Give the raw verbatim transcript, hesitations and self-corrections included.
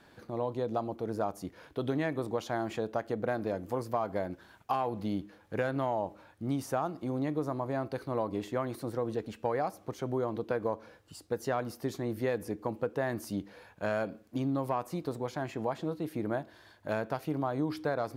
technologie dla motoryzacji, to do niego zgłaszają się takie brandy jak Volkswagen, Audi, Renault, Nissan i u niego zamawiają technologię. Jeśli oni chcą zrobić jakiś pojazd, potrzebują do tego specjalistycznej wiedzy, kompetencji, e, innowacji, to zgłaszają się właśnie do tej firmy. E, ta firma już teraz